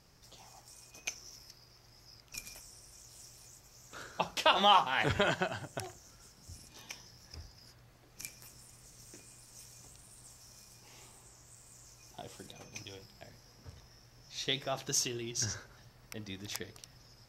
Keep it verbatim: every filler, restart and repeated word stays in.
Oh, come on! I forgot what I'm doing. All right. Shake off the sillies and do the trick.